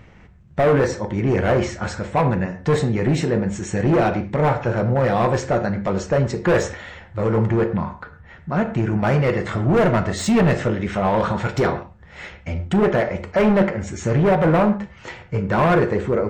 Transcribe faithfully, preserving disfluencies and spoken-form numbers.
Paulus op hierdie reis as gevangene tussen Jerusalem en Caesarea, die pragtige mooie hawestad aan die Palestynse kus, wou hulle hom doodmaak. Maar die Romeine het dit gehoor, want 'n seun het vir hulle die verhaal gaan vertel. En toe het hy uiteindelik in Caesarea beland, en daar het hy voor ou